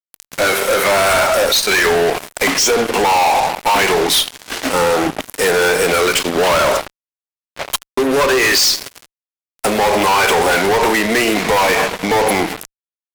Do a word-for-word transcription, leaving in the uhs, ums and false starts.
of, of our uh, study, or exemplar idols, um, in, a, in a little while. But what is a modern idol then? What do we mean by modern